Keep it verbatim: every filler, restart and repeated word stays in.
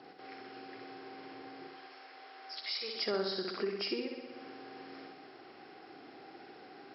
Сейчас отключи.